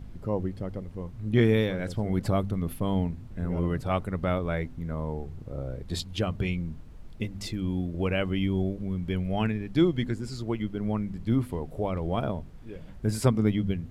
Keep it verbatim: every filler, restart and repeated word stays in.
Call we talked on the phone. Yeah, yeah, yeah. That's when we talked on the phone, and we were talking about like you know uh, just jumping into whatever you've been wanting to do, because this is what you've been wanting to do for quite a while. Yeah, this is something that you've been